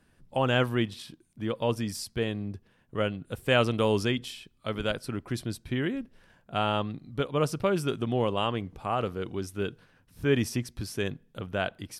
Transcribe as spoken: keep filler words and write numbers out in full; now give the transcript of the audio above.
on average, the Aussies spend around one thousand dollars each over that sort of Christmas period. Um, but but I suppose that the more alarming part of it was that thirty-six percent of that ex-